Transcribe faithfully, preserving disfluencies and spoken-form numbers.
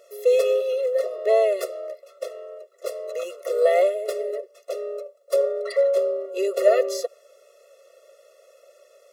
Feeling bad, be glad you got some.